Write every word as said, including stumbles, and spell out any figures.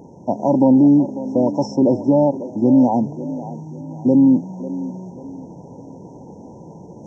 أرض لي فيقص الأشجار جميعا. لم